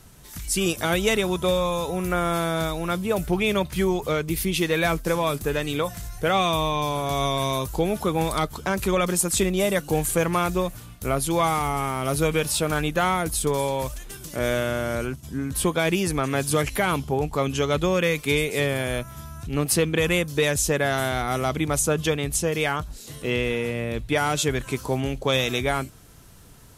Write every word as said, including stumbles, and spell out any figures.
Sì, uh, ieri ho avuto un, uh, un avvio un pochino più uh, difficile delle altre volte, Danilo, però uh, comunque con, uh, anche con la prestazione di ieri ha confermato la sua, la sua personalità, il suo, uh, il, il suo carisma in mezzo al campo. Comunque è un giocatore che uh, non sembrerebbe essere alla prima stagione in Serie A, e piace perché comunque è elegante.